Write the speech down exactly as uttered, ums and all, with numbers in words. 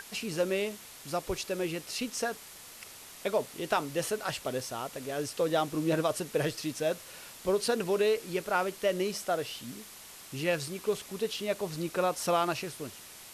V naší zemi započteme, že třicet, jako je tam deset až padesát, tak já z toho dělám průměr dvacet pět až třicet procent vody je právě té nejstarší, že vzniklo skutečně jako vznikla celá naše sluneční.